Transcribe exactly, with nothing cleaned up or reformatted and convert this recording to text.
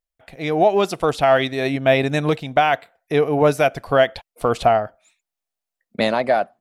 You know, what was the first hire you, you made? And then looking back, it, was that the correct first hire? Man, I got